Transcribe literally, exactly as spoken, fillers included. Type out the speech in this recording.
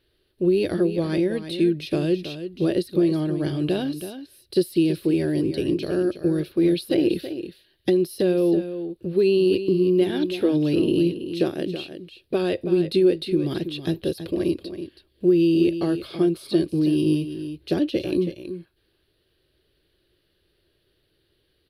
We are wired to judge what is going on around us to see if we are in danger or if we are safe. And so we naturally judge, but we do it too much at this point. We are constantly judging.